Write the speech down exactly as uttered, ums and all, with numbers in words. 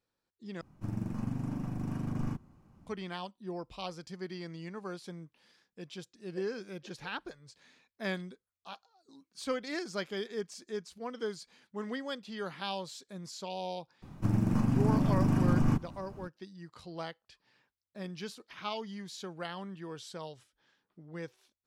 you know, putting out your positivity in the universe, and it just, it is, it just happens. And I, so it is like, a, it's, it's one of those, when we went to your house and saw your artwork, the artwork that you collect, and just how you surround yourself with